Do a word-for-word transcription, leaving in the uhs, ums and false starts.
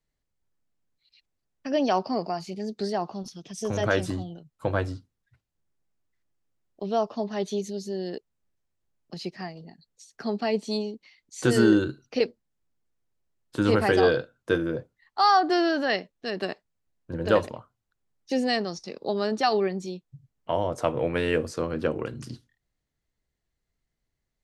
它跟遥控有关系，但是不是遥控车，它是在空拍机，天空的。空拍机，我不知道空拍机是不是，我去看一下，空拍机就是可以就是会飞的，对对对。哦，对对对对对。你们叫什么？就是那个东西，我们叫无人机。哦，差不多，我们也有时候会叫无人机。